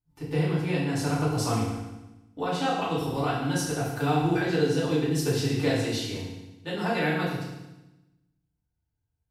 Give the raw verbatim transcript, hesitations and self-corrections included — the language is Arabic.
تتهمها فيها أنها سرقت تصاميمها. وأشار بعض الخبراء أن نسخ الأفكار هو حجر الزاوية بالنسبة لشركات زي شين، لأنه هذه العلامات